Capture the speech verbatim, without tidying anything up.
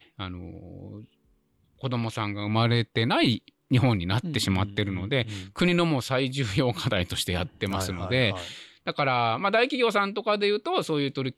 あの子供さんが生まれてない日本になってしまってるので、国のもう最重要課題としてやってますので、だから、まあ、大企業さんとかでいうとそういう取り